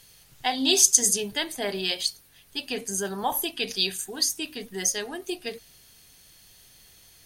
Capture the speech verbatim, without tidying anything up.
Allen-is ttezzint am teryact, tikkelt zelmeḍ, tikkelt yeffus, tikkelt d asawen, tikkelt...